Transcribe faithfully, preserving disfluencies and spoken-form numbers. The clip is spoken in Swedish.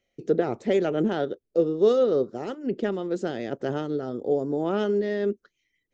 där att hela den här röran kan man väl säga att det handlar om. Och han,